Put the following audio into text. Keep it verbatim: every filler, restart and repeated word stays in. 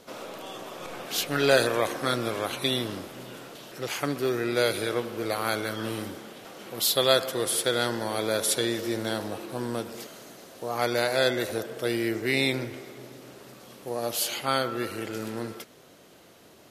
بسم الله الرحمن الرحيم. الحمد لله رب العالمين، والصلاة والسلام على سيدنا محمد وعلى آله الطيبين وأصحابه المنتجبين.